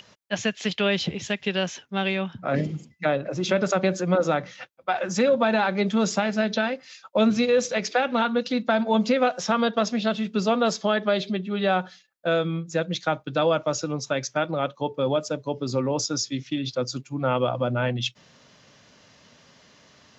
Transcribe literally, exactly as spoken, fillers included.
Das setzt sich durch, ich sag dir das, Mario. Geil, also ich werde das ab jetzt immer sagen. S E O bei der Agentur SciSci und sie ist Expertenratmitglied beim O M T Summit, was mich natürlich besonders freut, weil ich mit Julia, ähm, sie hat mich gerade bedauert, was in unserer Expertenratgruppe, WhatsApp-Gruppe so los ist, wie viel ich da zu tun habe, aber nein, ich